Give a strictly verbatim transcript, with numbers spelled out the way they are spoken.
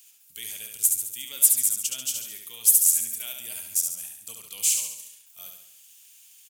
B H reprezentativac Nizam Čančar je gost Zenit radija. Nizame, dobrodošao.